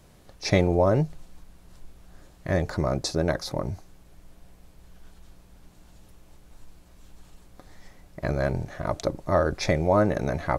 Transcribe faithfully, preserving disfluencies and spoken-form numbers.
chain one, and come on to the next one. And then half double, or chain one and then half